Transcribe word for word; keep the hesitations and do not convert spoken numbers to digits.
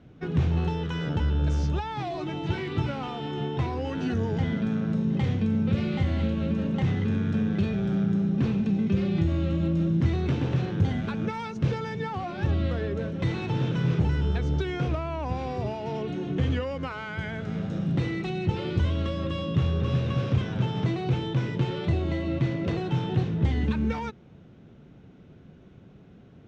Slowly creeping up on you. I know it's still in your head, baby, and still all in your mind. I know it.